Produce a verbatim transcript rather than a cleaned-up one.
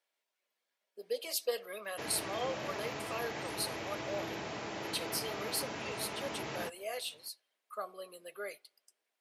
The biggest bedroom had a small, ornate fireplace on one wall, which had seen recent use judging by the ashes crumbling in the grate.